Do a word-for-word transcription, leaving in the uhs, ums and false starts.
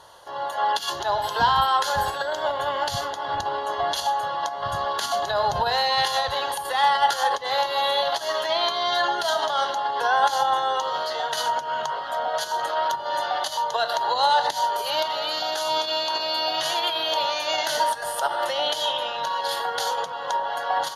No flowers bloom, no wedding Saturday within the month of June. But what it is is something true.